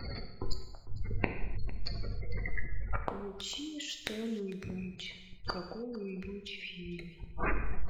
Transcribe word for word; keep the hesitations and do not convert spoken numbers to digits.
Включи что-нибудь, какой-нибудь фильм.